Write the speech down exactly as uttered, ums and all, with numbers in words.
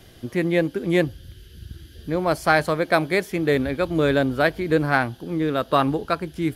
thiên nhiên tự nhiên. Nếu mà sai so với cam kết xin đền lại gấp mười lần giá trị đơn hàng cũng như là toàn bộ các cái chi